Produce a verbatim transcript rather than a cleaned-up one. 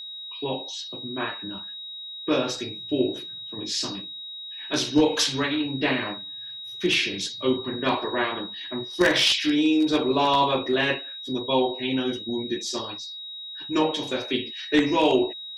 clots of magma bursting forth from its summit. As rocks rained down, fissures opened up around them, and fresh streams of lava bled from the volcano's wounded sides. Knocked off their feet, they rolled